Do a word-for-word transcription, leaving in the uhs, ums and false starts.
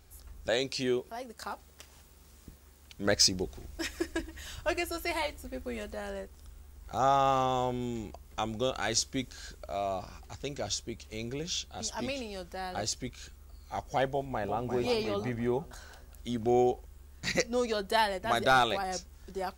Thank you. I like the cup. Merci beaucoup. Okay, so say hi to people in your dialect. Um, I'm going. I speak. Uh, I think I speak English. I, speak, I mean, in your dialect. I speak Akwa Ibom, my language. Yeah, your Bibio, Igbo. No, your dialect. That's my the dialect. Akwa, the